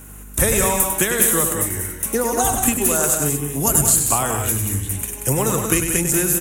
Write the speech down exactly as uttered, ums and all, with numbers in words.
Hey y'all, Darius Rucker here. You know, a lot of people ask me, what inspires your music? And one of the big things is,